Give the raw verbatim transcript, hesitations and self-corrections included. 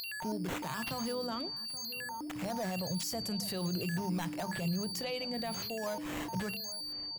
Cool bestaat al heel lang. Ja, we hebben ontzettend veel. Ik doe, maak elk jaar nieuwe trainingen daarvoor. Het wordt